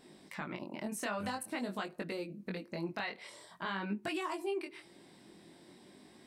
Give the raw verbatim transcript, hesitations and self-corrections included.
coming. And so that's kind of like the big, the big thing. But, um, but yeah, I think